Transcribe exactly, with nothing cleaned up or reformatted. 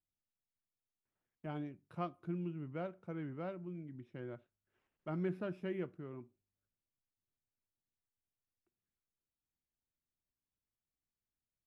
Yani ka- kırmızı biber, karabiber bunun gibi şeyler. Ben mesela şey yapıyorum.